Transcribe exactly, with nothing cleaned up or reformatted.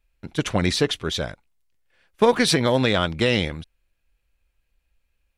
to twenty-six percent. Focusing only on games,